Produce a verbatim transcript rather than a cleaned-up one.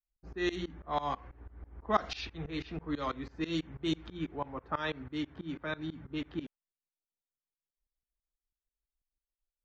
say uh, crutch in Haitian Creole. You say béquille one more time, béquille, finally béquille.